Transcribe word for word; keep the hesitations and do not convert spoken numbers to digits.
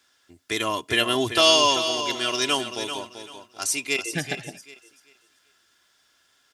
Pero, pero me gustó, como que me ordenó un poco. Así que...